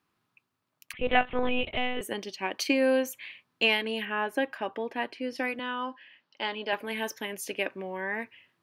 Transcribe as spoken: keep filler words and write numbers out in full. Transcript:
He definitely is into tattoos, and he has a couple tattoos right now, and he definitely has plans to get more.